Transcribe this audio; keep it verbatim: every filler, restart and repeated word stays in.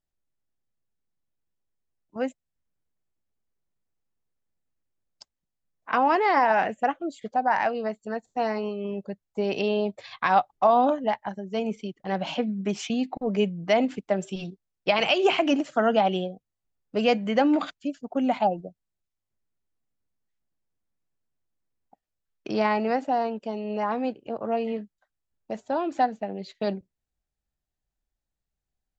بُص هو أنا الصراحة مش متابعة أوي، بس مثلًا كنت إيه ع آه، لأ، إزاي نسيت، أنا باحب شيكو جدًا في التمثيل، يعني أي حاجة ليه اتفرّجي عليها، بجد دمه خفيف في كل حاجة. يعني مثلًا كان عامل إيه قريب، بس هو مسلسل مش فيلم.